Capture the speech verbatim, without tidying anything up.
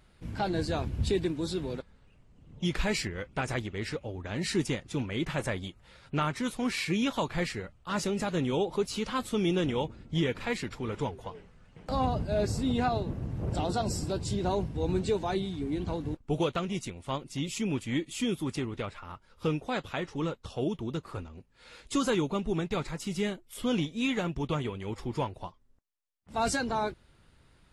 看得下，确定不是我的。一开始大家以为是偶然事件，就没太在意，哪知从十一号开始，阿祥家的牛和其他村民的牛也开始出了状况。哦，呃，十一号早上死了七头，我们就怀疑有人投毒。不过当地警方及畜牧局迅速介入调查，很快排除了投毒的可能。就在有关部门调查期间，村里依然不断有牛出状况。发现它